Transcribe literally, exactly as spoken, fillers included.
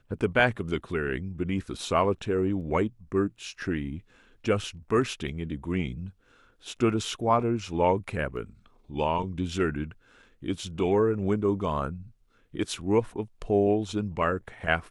At the back of the clearing, beneath a solitary white birch tree, just bursting into green, stood a squatter's log cabin, long deserted, its door and window gone, its roof of poles and bark half